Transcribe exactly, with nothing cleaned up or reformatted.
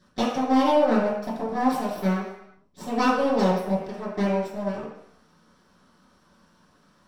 Tento barang terkumpul sisa sebagai yang diperlukan semua.